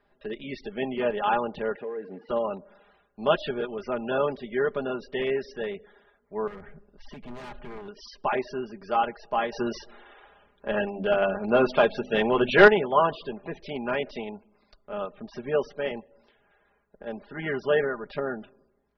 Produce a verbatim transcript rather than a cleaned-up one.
to the east of India, the island territories, and so on. Much of it was unknown to Europe in those days. They were seeking after spices, exotic spices, and, uh, and those types of things. Well, the journey launched in fifteen nineteen uh, from Seville, Spain, and three years later it returned.